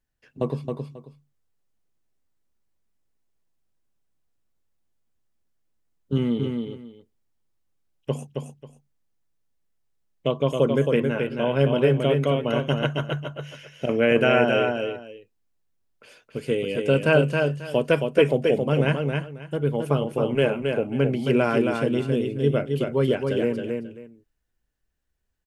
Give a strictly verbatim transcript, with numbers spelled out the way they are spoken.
Aku, aku, aku.อืมก็ก็ก็ก็คนไม่เป็นอ่ะเขาให้มาเล่นก็ก็มาทำไงได้โอเคถ้าถ้าขอถ้าเป็นของผมบ้างนะถ้าเป็นของฝั่งผมเนี่ยผมมันมีกีฬาอยู่ชนิดหนึ่งที่แบบคิดว่าอยากจะเล่น